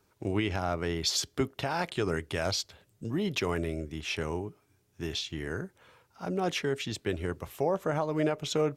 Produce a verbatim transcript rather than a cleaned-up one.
We have a spooktacular guest rejoining the show this year. I'm not sure if she's been here before for a Halloween episode,